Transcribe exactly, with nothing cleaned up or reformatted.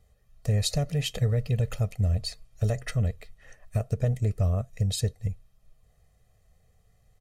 They established a regular club night, Electronic, at the Bentley Bar in Sydney.